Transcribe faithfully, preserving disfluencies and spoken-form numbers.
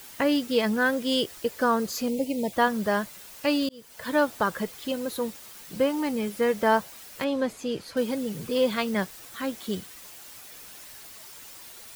ꯑꯩꯒꯤ ꯑꯉꯥꯡꯒꯤ ꯑꯦꯀꯥꯎꯟꯠ ꯁꯦꯝꯕꯒꯤ ꯃꯇꯥꯡꯗ ꯑꯩ ꯈꯔ ꯄꯥꯈꯠꯈꯤ ꯑꯃꯁꯨꯡ ꯕꯦꯡꯛ ꯃꯦꯅꯦꯖꯔꯗ ꯑꯩ ꯃꯁꯤ ꯁꯣꯏꯍꯟꯅꯤꯡꯗꯦ ꯍꯥꯏꯅ ꯍꯥꯏꯈꯤ꯫